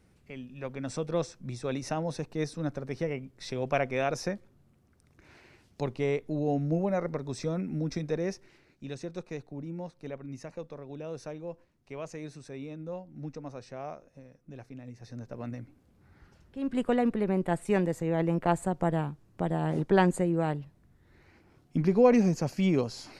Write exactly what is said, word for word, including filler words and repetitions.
el, lo que nosotros visualizamos es que es una estrategia que llegó para quedarse, porque hubo muy buena repercusión, mucho interés, y lo cierto es que descubrimos que el aprendizaje autorregulado es algo que va a seguir sucediendo mucho más allá eh, de la finalización de esta pandemia. ¿Qué implicó la implementación de Ceibal en casa para, para el plan Ceibal? Implicó varios desafíos.